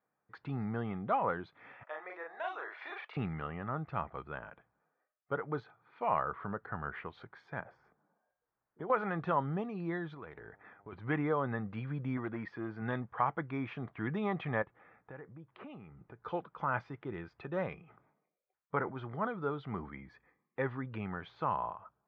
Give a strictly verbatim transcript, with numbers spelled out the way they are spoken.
sixteen million dollars and made another fifteen million dollars on top of that. But it was far from a commercial success. It wasn't until many years later, with video and then D V D releases and then propagation through the internet, that it became the cult classic it is today. But it was one of those movies every gamer saw